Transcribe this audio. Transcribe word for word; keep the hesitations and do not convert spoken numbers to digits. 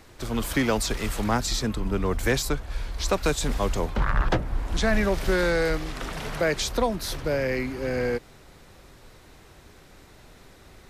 Van het freelance informatiecentrum de Noordwester stapt uit zijn auto. We zijn hier op de, bij het strand bij... Uh...